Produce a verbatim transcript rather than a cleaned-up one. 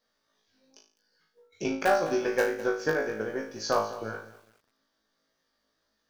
In caso di legalizzazione dei brevetti software,